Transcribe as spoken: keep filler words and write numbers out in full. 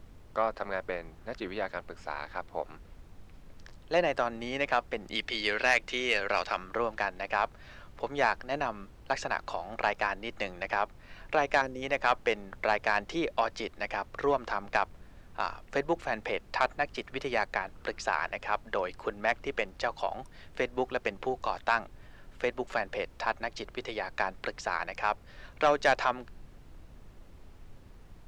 ก็ทำงานเป็นนักจิตวิทยาการปรึกษาครับผมและในตอนนี้นะครับเป็น อี พี แรกที่เราทำร่วมกันนะครับผมอยากแนะนำลักษณะของรายการนิดหนึ่งนะครับรายการนี้นะครับเป็นรายการที่ออจิตนะครับร่วมทำกับเฟซบุ๊กแฟนเพจทัศน์นักจิตวิทยาการปรึกษานะครับโดยคุณแม็กที่เป็นเจ้าของ Facebook และเป็นผู้ก่อตั้ง Facebook แฟนเพจทัศน์นักจิตวิทยาการปรึกษานะครับเราจะทำ